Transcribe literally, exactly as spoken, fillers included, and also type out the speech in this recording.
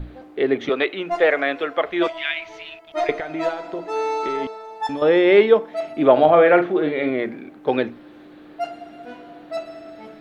elecciones internas dentro del partido. Ya hay cinco precandidatos, eh, uno de ellos, y vamos a ver al, en el, con el